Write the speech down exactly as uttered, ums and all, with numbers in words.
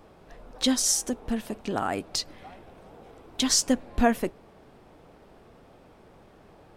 Just the perfect light. Just the perfect